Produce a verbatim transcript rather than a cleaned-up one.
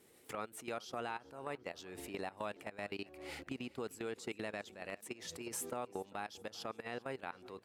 Francia saláta vagy dezsőféle halkeverék, pirított zöldségleves berecés tészta, gombás besamel vagy rántott